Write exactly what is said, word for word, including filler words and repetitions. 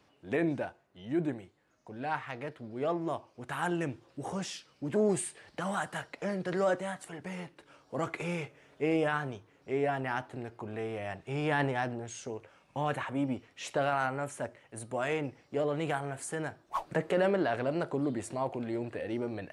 ليندا، يوديمي، كلها حاجات ويلا وتعلم وخش ودوس، ده وقتك. انت دلوقتي قاعد في البيت وراك ايه؟ ايه يعني؟ ايه يعني قعدت من الكليه يعني؟ ايه يعني قاعد من الشغل؟ اه يا حبيبي اشتغل على نفسك اسبوعين، يلا نيجي على نفسنا. ده الكلام اللي اغلبنا كله بيسمعه كل يوم تقريبا من